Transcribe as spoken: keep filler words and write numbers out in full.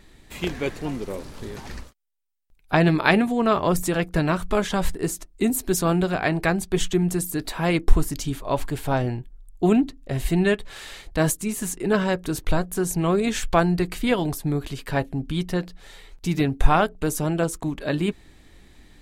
Viel Beton drauf hier. Einem Einwohner aus direkter Nachbarschaft ist insbesondere ein ganz bestimmtes Detail positiv aufgefallen. Und er findet, dass dieses innerhalb des Platzes neue spannende Querungsmöglichkeiten bietet, die den Park besonders gut erlebt.